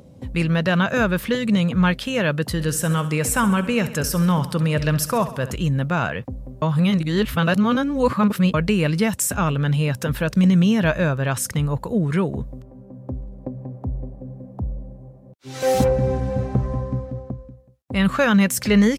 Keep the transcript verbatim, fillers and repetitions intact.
vill med denna överflygning markera betydelsen av det samarbete som NATO-medlemskapet innebär. har delgetts allmänheten för att minimera överraskning och oro. En skönhetsklinik